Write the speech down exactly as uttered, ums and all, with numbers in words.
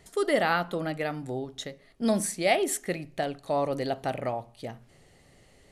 Sfoderato una gran voce: non si è iscritta al coro della parrocchia.